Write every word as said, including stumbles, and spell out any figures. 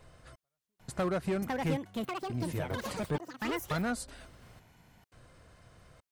Esta oración, Esta oración que, que iniciar. Panas. Panas.